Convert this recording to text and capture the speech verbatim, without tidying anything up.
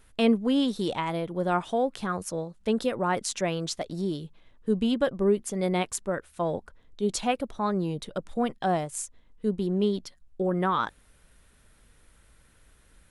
And we, he added, with our whole counsel, think it right strange that ye, who be but brutes and inexpert folk, do take upon you to appoint us, who be meet or not,